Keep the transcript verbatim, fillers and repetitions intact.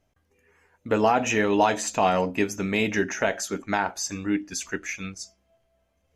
Bellagio Lifestyle gives the major treks with maps and route descriptions.